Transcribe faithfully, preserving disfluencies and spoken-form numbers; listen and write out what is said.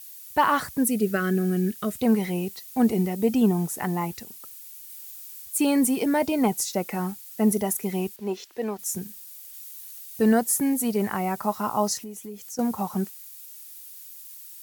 Beachten Sie die Warnungen auf dem Gerät und in der Bedienungsanleitung. Ziehen Sie immer den Netzstecker, wenn Sie das Gerät nicht benutzen. Benutzen Sie den Eierkocher ausschließlich zum Kochen.